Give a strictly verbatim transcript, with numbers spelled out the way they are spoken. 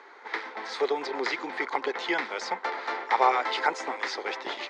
Das würde unsere Musik irgendwie komplettieren, weißt du? Aber ich kann es noch nicht so richtig. Ich